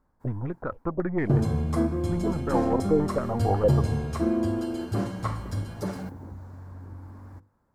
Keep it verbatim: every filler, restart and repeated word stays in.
നിങ്ങൾ കഷ്ടപ്പെടുകയല്ലേ? നിങ്ങൾ എന്താ ഓർത്തത് കാണാൻ പോകാത്തത്?